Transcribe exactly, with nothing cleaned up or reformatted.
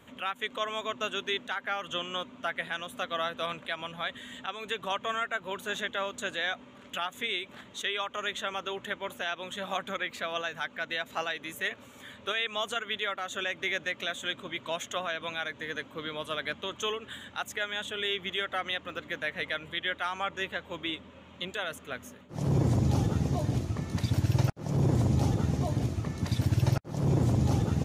Traffic কর্মকর্তা যদি টাকার জন্য তাকে হেনস্থা করা হয় তখন কেমন হয়। এবং যে ঘটনাটা ঘটছে সেটা হচ্ছে যে ট্রাফিক সেই অটোরিকশার মধ্যে উঠে পড়ছে এবং সে অটোরিকশাওয়ালায় ধাক্কা দিয়ে ফালাই দিছে। তো এই মজার ভিডিওটা আসলে একদিকে দেখলে আসলে খুবই কষ্ট হয় এবং আরেকদিকে দেখে খুবই মজা লাগে। তো চলুন আজকে আমি আসলে এই ভিডিওটা আমি আপনাদেরকে দেখাই, কারণ ভিডিওটা আমার দেখে খুবই ইন্টারেস্ট লাগছে।